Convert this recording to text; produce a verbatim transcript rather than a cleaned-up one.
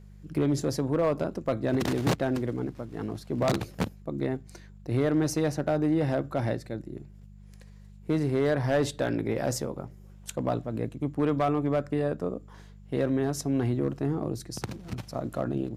ग्रेमिश वैसे भूरा होता है तो पक जाने के लिए भी टेन ग्रे माने पक जाना, उसके बाल पक गए। तो हेयर में से यह हटा दीजिए, हैव का हैज कर दीजिए, his hair has turn grey, ऐसे होगा, उसका बाल पक गया। क्योंकि पूरे बालों की बात की जाए तो हेयर में एस हम नहीं जोड़ते हैं और उसके अकॉर्डिंग